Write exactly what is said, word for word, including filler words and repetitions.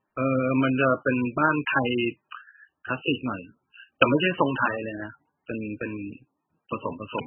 เออมันจะเป็นบ้านไทยคลาสสิกหน่อยแต่ไม่ใช่ทรงไทยเลยนะเป็นเป็นผสมผสม